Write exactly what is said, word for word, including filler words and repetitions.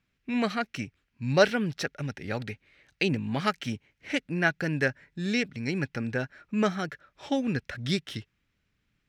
ꯃꯍꯥꯛꯀꯤ ꯃꯔꯝꯆꯠ ꯑꯃꯠꯇ ꯌꯥꯎꯗꯦ꯫ ꯑꯩꯅ ꯃꯍꯥꯛꯀꯤ ꯍꯦꯛ ꯅꯥꯀꯟꯗ ꯂꯦꯞꯂꯤꯉꯩ ꯃꯇꯝꯗ ꯃꯍꯥꯛ ꯍꯧꯅ ꯊꯒꯦꯛꯈꯤ꯫